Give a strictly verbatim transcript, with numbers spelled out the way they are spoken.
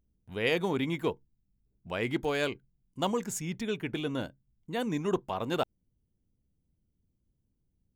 വേഗം ഒരുങ്ങിക്കോ! വൈകിപ്പോയാൽ നമ്മൾക്ക് സീറ്റുകൾ കിട്ടില്ലെന്ന് ഞാൻ നിന്നോട് പറഞ്ഞതാ.